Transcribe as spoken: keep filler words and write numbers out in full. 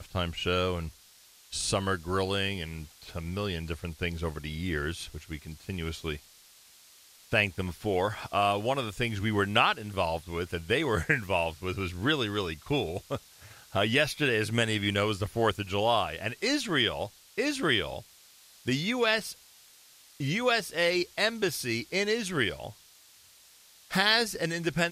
halftime show and summer grilling and a million different things over the years, which we continuously thank them for. Uh, one of the things we were not involved with that they were involved with was really, really cool. uh, yesterday, as many of you know, was the fourth of July. And Israel, Israel, the U S U S A Embassy in Israel has an independent